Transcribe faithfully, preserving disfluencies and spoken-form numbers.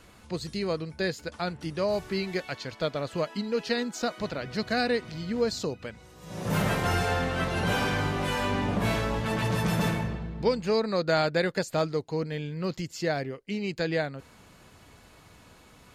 positivo ad un test antidoping, accertata la sua innocenza, potrà giocare gli U S Open. Buongiorno da Dario Castaldo con il notiziario in italiano.